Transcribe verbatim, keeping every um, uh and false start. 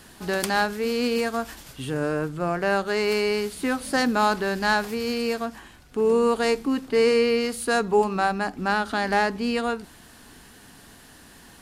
de navire. Je volerai sur ces mâts de navire pour écouter ce beau marin la dire.